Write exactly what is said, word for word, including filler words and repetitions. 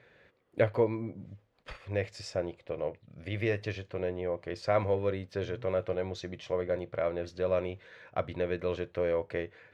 ako nechce sa nikto, no vy viete, že to není OK, sám hovoríte, že to na to nemusí byť človek ani právne vzdelaný, aby nevedel, že to je OK.